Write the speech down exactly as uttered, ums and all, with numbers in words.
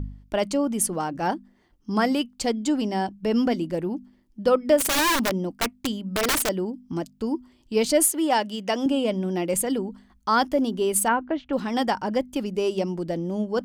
ಪ್ರಚೋದಿಸುವಾಗ, ಮಲಿಕ್ ಛಜ್ಜುವಿನ ಬೆಂಬಲಿಗರು ದೊಡ್ಡ ಸೈನ್ಯವನ್ನು ಕಟ್ಟಿ ಬೆಳೆಸಲು ಮತ್ತು ಯಶಸ್ವಿಯಾಗಿ ದಂಗೆಯನ್ನು ನಡೆಸಲು ಆತನಿಗೆ ಸಾಕಷ್ಟು ಹಣದ ಅಗತ್ಯವಿದೆ ಎಂಬುದನ್ನು ಒತ್ತಿಹೇಳಿದರು.